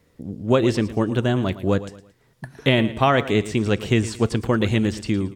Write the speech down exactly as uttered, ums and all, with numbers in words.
what is important to them, like what, and Parik, it seems like his, what's important to him is to